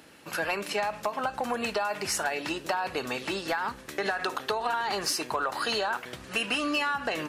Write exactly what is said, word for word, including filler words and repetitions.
Conferencia por la comunidad israelita de Melilla de la doctora en psicología Bibinia Ben